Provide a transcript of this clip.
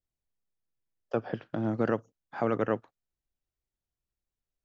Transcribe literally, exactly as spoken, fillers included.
طب حلو، أنا هجربه، هحاول أجربه.